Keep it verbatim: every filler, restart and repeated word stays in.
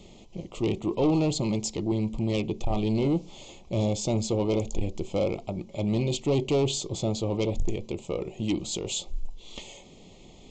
creator owner som vi inte ska gå in på mer detalj nu. Eh, sen så har vi rättigheter för ad- administrators och sen så har vi rättigheter för users.